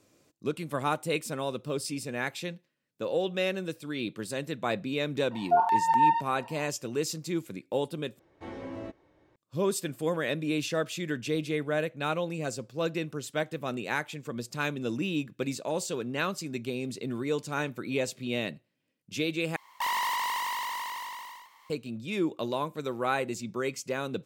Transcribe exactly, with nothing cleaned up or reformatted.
Looking for hot takes on all the postseason action? The Old Man and the Three, presented by B M W, is the podcast to listen to for the ultimate. Host and former N B A sharpshooter J J Redick not only has a plugged-in perspective on the action from his time in the league, but he's also announcing the games in real time for E S P N. J J has taking you along for the ride as he breaks down the